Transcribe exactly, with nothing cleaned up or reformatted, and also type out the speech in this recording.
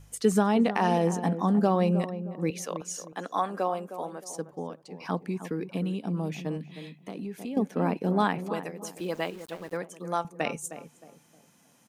It's designed as an ongoing resource, an ongoing form of support to help you through any emotion that you feel throughout your life, whether it's fear-based or whether it's love-based.